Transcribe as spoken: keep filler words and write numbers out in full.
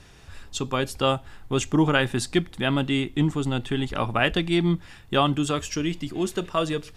Sobald es da was Spruchreifes gibt, werden wir die Infos natürlich auch weitergeben. Ja, und du sagst schon richtig, Osterpause. Ich habe